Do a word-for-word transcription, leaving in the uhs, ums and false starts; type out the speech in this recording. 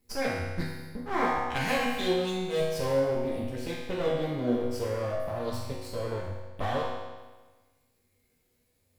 So, I have a feeling that uh, the Intersect plugin would uh, file us kickstarted about